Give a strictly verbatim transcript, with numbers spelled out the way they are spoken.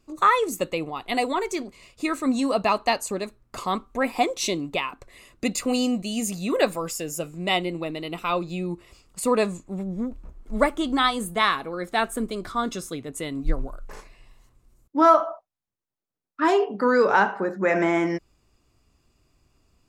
lives that they want. And I wanted to hear from you about that sort of comprehension gap between these universes of men and women and how you sort of r- recognize that, or if that's something consciously that's in your work. Well, I grew up with women